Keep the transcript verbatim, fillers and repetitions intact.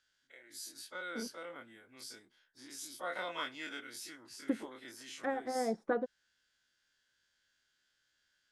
É, isso, isso, para, isso para mania, não sei. Isso, isso para aquela mania depressiva que você falou que existe. É, é, estado